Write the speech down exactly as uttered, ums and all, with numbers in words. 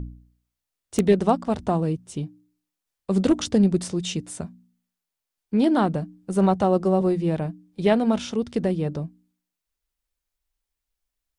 Тебе два квартала идти. Вдруг что-нибудь случится? Не надо, замотала головой Вера, я на маршрутке доеду.